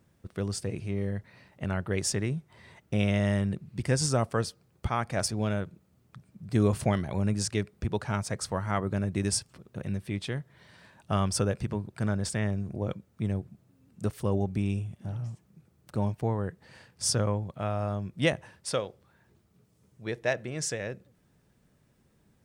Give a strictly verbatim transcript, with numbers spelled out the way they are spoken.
with real estate here in our great city. And because this is our first podcast, we want to do a format. We want to just give people context for how we're going to do this in the future, um, so that people can understand what, you know, the flow will be uh, going forward. So, um, yeah. So with that being said,